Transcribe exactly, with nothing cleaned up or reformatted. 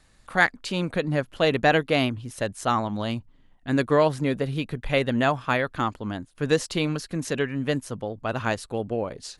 Crack team couldn't have played a better game, he said solemnly, and the girls knew that he could pay them no higher compliments, for this team was considered invincible by the high school boys.